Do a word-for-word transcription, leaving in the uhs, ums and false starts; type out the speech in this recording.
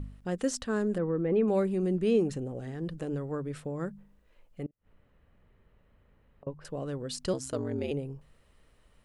By this time, there were many more human beings in the land than there were before, and folks while there were still some remaining.